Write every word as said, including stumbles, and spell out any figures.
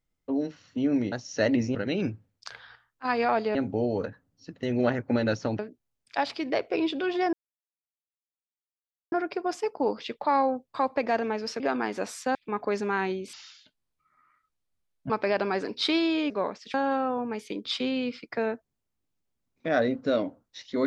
algum filme, uma sériezinha pra mim? Ai, olha, É boa. Você tem alguma recomendação? acho que depende do gênero que você curte. Qual, qual pegada mais você liga mais ação, uma coisa mais, uma pegada mais antiga, gosta de ação, mais científica. Cara, então, acho que